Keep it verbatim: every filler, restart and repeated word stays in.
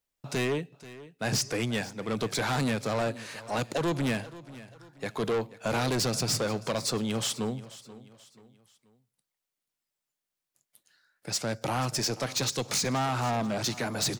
ty, ne stejně, nebudeme to přehánět, ale, ale podobně, jako do realizace svého pracovního snu. Ve své práci se tak často přemáháme a říkáme si,